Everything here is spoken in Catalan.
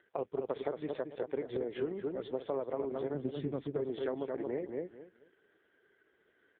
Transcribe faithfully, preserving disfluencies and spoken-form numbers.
El proppassat dissabte tretze de juny es va celebrar l'onzena edició dels Premis Jaume primer